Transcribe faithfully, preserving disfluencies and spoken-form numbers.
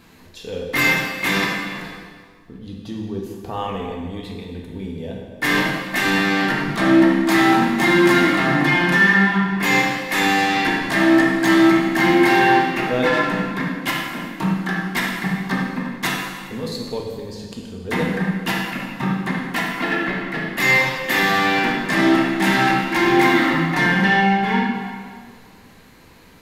to you do with palming and muting in between, yeah? But the most important thing is to keep the rhythm.